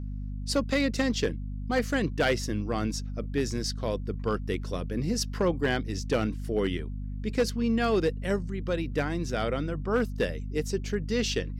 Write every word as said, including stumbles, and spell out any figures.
So pay attention. My friend Dyson runs a business called The Birthday Club, and his program is done for you because we know that everybody dines out on their birthday. It's a tradition.